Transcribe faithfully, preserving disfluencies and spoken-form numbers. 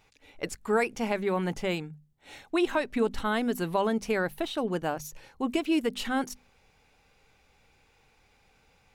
It's great to have you on the team. We hope your time as a volunteer official with us will give you the chance